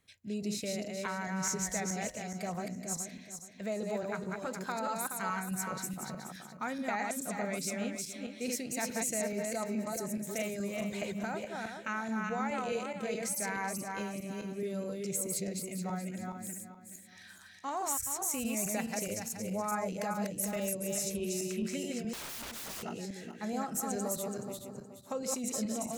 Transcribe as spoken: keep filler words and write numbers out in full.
leadership and systemic governance. Available on Apple Podcasts and Spotify. I'm Bess of Origin. This week's episode, Government Doesn't Fail on Paper, and why it breaks down in real decision environments. Ask senior executives why governments fail to completely, and the answers are logical. Policies are not